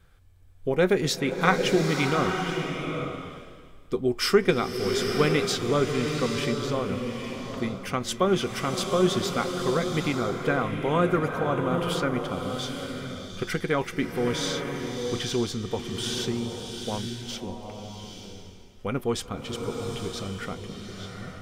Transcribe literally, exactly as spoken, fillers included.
Whatever is the actual MIDI note that will trigger that voice when it's loaded into Drum Machine Designer, the transposer transposes that correct MIDI note down by the required amount of semitones to trigger the Ultrabeat voice, which is always in the bottom C one slot, when a voice patch is put onto its own track.